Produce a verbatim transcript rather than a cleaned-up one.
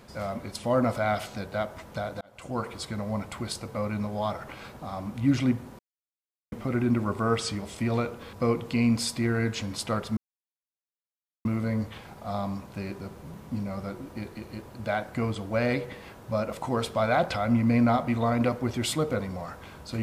Um, it's far enough aft that that, that, that torque is going to want to twist the boat in the water. Um, usually put it into reverse, you'll feel it. Boat gains steerage and starts moving. Um, the, the, you know, that it, it, that goes away. But of course, by that time, you may not be lined up with your slip anymore. So